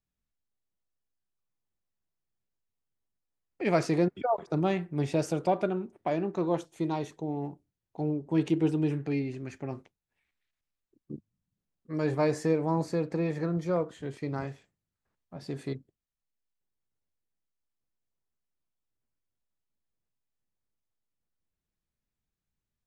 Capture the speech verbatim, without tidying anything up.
E vai ser grandes jogos também. Manchester Tottenham. Pá, eu nunca gosto de finais com, com, com equipas do mesmo país, mas pronto. Mas vai ser, vão ser três grandes jogos, as finais. Vai ser fixe.